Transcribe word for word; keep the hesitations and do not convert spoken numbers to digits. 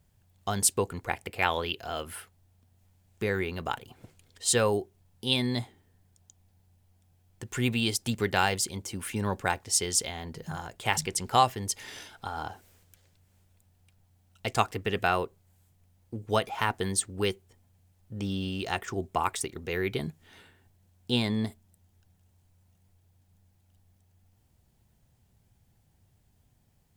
unspoken practicality of burying a body. So in the previous deeper dives into funeral practices and uh, caskets and coffins, uh, I talked a bit about what happens with the actual box that you're buried in. In